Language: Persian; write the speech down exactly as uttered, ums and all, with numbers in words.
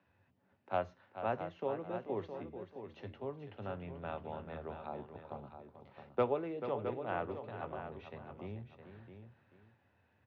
پس بعد این سوال رو بپرسی چطور میتونم این موانع رو حل بکنم؟ به قول یه جمله معروف که هممون شنیدیم،